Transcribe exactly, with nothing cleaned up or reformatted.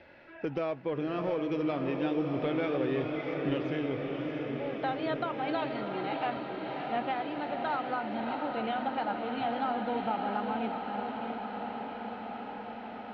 ਤੇ ਦਾ ਪੁੱਟੀਆਂ ਹੋਰ ਵੀ ਕਿਤੇ ਲਾਉਂਦੇ ਜਾਂ ਕੋਈ ਬੂਟਾ ਲਿਆ ਕਰਾਈਏ ਨਰਸਰੀ ਤੋਂ ਬੂਟਾ ਵੀ ਆ ਧਾਪਾਂ ਹੀ ਲੱਗ ਜਾਂਦੀਆਂ ਨੇ ਮੈਂ ਕਹਿ ਰਹੀ ਮੈਂ ਕਿ ਧਾਪ ਲੱਗ ਜਾਂਦੀਆਂ ਬੂਟੇ ਲਿਆਉਣ ਦਾ ਫਾਇਦਾ ਕੋਈ ਨਹੀਂ ਇਹਦੇ ਨਾਲ ਦੋ ਦਾਬਾਂ ਲਾਵਾਂਗੇ